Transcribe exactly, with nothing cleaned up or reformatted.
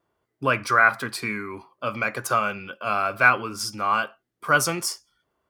like draft or two of Mechaton, uh, that was not present.